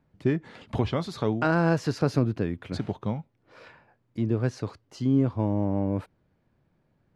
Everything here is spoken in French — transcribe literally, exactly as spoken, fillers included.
Le prochain, ce sera où? Ah, ce sera sans doute à Uccle. C'est pour quand? Il devrait sortir en